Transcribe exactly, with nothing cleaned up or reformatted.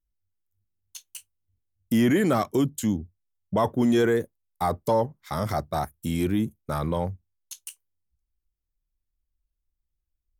iri na otu gbakwunyere atọ ha nhata iri na anọ.